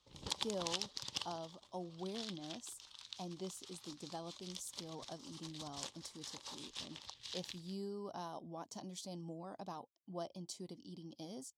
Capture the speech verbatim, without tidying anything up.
skill of awareness, and this is the developing skill of eating well, intuitive eating. If you uh, want to understand more about what intuitive eating is,